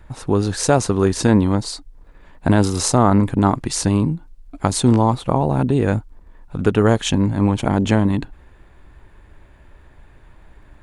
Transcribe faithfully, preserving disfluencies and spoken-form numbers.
was excessively sinuous, and as the sun could not be seen, I soon lost all idea of the direction in which I had journeyed.